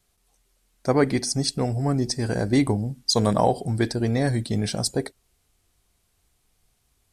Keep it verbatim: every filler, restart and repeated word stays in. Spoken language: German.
Dabei geht es nicht nur um humanitäre Erwägungen, sondern auch um veterinärhygienische Aspekte.